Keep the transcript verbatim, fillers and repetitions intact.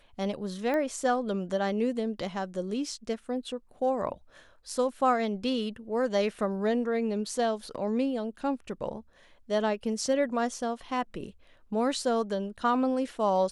and it was very seldom that I knew them to have the least difference or quarrel. So far indeed were they from rendering themselves or me uncomfortable, that I considered myself happy, more so than commonly falls